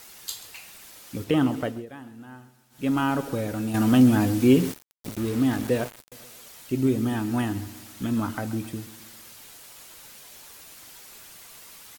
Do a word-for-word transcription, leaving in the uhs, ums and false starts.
Lutino pa jirani na gimaro kwero niano me nywalgi dwe me adek ki dwe me ang'wen me mwaka ducu.